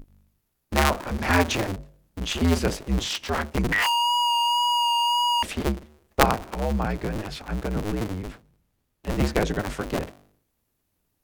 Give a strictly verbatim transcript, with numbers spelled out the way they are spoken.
Now imagine Jesus instructing if he thought, oh my goodness, I'm going to leave, and these guys are going to forget.